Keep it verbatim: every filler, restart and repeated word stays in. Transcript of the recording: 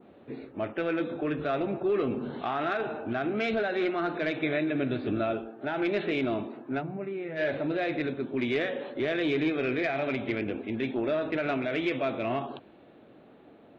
மற்றவர்களுக்கு கொடுத்தாலும் கூடும். ஆனால் நன்மைகள் அதிகமாக கிடைக்க வேண்டும் என்று சொன்னால் நாம் என்ன செய்யணும்? நம்முடைய சமுதாயத்தில் இருக்கக்கூடிய ஏழை எளியவர்களை அரவணைக்க வேண்டும். இன்றைக்கு உலகத்தில் நாம் நிறைய பார்க்கிறோம்.